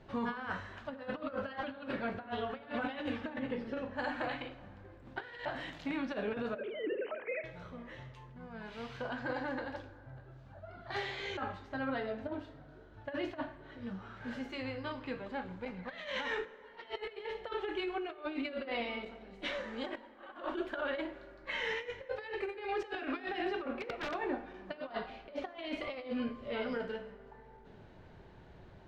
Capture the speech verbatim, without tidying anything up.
Ah, po brutal quello che ricordare, lo voglio fare di fare. Tiene mucha vergüenza. No, la roja. Vamos, está la verdad, empezamos. ¿Estás lista? No, sí, sí, no quiero pensarlo, venga. Ya estamos aquí en un nuevo vídeo de... Mira, otra vez. Pero es que tiene mucha vergüenza y no sé por qué, pero bueno, da igual. Esta es... Eh, eh, número trece.